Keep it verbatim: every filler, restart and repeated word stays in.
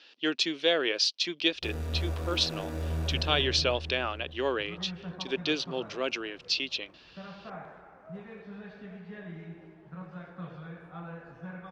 You're too various, too gifted, too personal to tie yourself down at your age to the dismal drudgery of teaching.